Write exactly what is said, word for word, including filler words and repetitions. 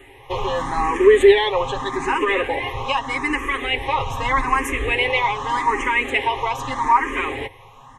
in uh, Louisiana, which I think is incredible. Yeah, they've been the frontline folks. They were the ones who went in there and really were trying to help rescue the waterfowl.